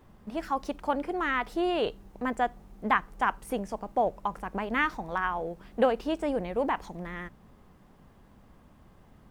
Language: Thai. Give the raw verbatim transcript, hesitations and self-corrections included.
ที่เขาคิดค้นขึ้นมาที่มันจะดักจับสิ่งสกปรกออกจากใบหน้าของเราโดยที่จะอยู่ในรูปแบบของน้ำ